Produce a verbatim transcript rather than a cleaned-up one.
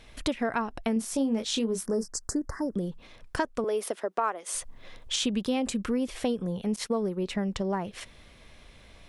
lifted her up, and seeing that she was laced too tightly, cut the lace of her bodice. She began to breathe faintly and slowly returned to life.